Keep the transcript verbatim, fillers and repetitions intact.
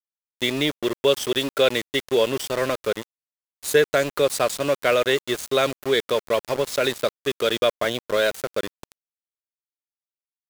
ତିନି ପୂର୍ବସୂରୀଙ୍କ ନୀତିକୁ ଅନୁସରଣ କରି ସେ ତାଙ୍କ ଶାସନ କାଳରେ ଇସଲାମକୁ ଏକ ପ୍ରଭାବଶାଳୀ ଶକ୍ତି କରିବା ପାଇଁ ପ୍ରୟାସ କରିଥିଲେ।